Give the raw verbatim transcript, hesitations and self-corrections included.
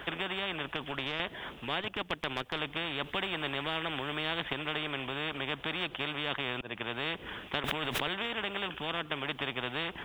நிர்கதியாய் நிற்கக்கூடிய பாதிக்கப்பட்ட மக்களுக்கு எப்படி இந்த நிவாரணம் முழுமையாக சென்றடையும் என்பது மிகப்பெரிய கேள்வியாக இருந்திருக்கிறது. தற்போது பல்வேறு இடங்களில் போராட்டம் வெடித்திருக்கிறது.